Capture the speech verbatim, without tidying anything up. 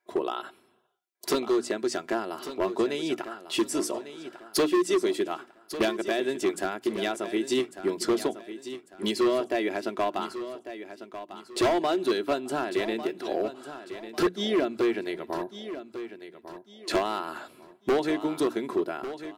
苦了，存够钱不想干了，往国内一打，去自首，坐飞机回去的。两个白人警察给你押上飞机，用车送。你说待遇还算高吧？乔满嘴饭菜，连连点头。他依然背着那个包。乔啊，摸黑工作很苦的，